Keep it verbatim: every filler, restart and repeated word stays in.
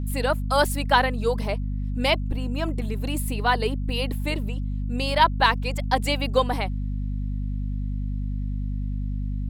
ਸਿਰਫ਼ ਅਸਵੀਕਾਰਨਯੋਗ ਹੈ। ਮੈਂ ਪ੍ਰੀਮੀਅਮ ਡਿਲੀਵਰੀ ਸੇਵਾ ਲਈ ਪੇਡ ਫਿਰ ਵੀ ਮੇਰਾ ਪੈਕੇਜ ਅਜੇ ਵੀ ਗੁੰਮ ਹੈ!